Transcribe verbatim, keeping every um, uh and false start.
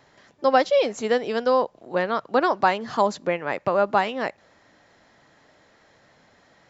no but actually in Sweden even though we're not we're not buying house brand right but we're buying like